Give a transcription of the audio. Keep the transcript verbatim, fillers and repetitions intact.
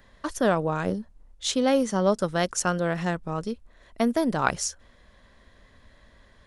After a while, she lays a lot of eggs under her body and then dies.